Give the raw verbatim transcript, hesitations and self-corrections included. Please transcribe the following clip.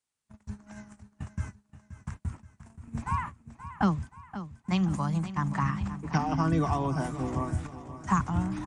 哦哦，你唔過添，尷尬。你睇下翻呢個勾，睇下佢嗰個。拆啦。